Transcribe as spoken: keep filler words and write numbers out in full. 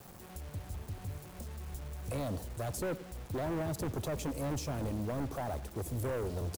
And that's it. Long-lasting protection and shine in one product with very little